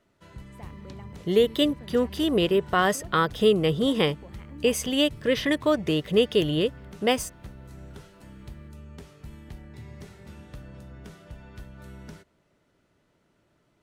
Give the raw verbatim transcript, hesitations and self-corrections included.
लेकिन क्योंकि मेरे पास आँखें नहीं हैं, इसलिए कृष्ण को देखने के लिए मैं